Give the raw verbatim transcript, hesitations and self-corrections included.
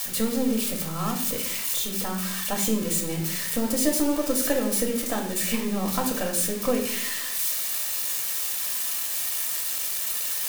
上手にできてたって聞いたらしいんですね。で私はそのことをすっかり忘れてたんですけれど、後からすっごい